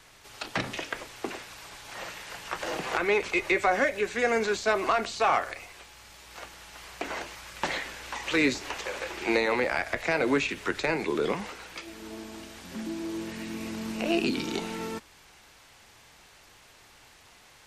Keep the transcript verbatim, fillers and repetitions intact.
I mean, if I hurt your feelings or something, I'm sorry. Please, uh, Naomi, I, I kind of wish you'd pretend a little. Hey.